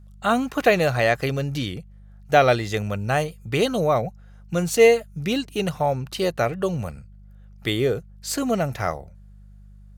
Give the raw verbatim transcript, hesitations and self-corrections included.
आं फोथायनो हायाखैमोन दि दालालिजों मोन्नाय बे न'आव मोनसे बिल्ट-इन ह'म थिएटार दंमोन। बेयो सोमोनांथाव!